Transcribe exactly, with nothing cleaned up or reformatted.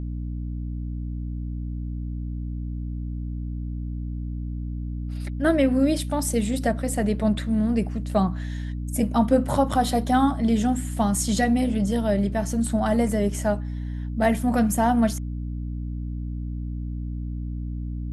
Non, mais oui, oui, je pense que c'est juste après, ça dépend de tout le monde. Écoute, enfin, c'est un peu propre à chacun. Les gens, enfin, si jamais, je veux dire, les personnes sont à l'aise avec ça, bah elles font comme ça. Moi, je